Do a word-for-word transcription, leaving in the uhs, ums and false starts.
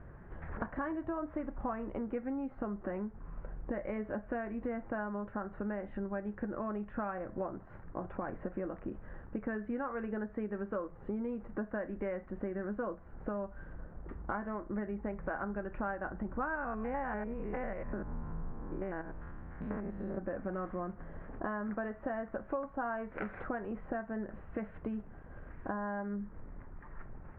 I kind of don't see the point in giving you something that is a thirty day thermal transformation when you can only try it once or twice if you're lucky, because you're not really going to see the results. You need the thirty days to see the results. So I don't really think that I'm going to try that and think, wow, yeah, yeah, yeah. This is a bit of an odd one. Um, but it says that full size is twenty-seven fifty. Um,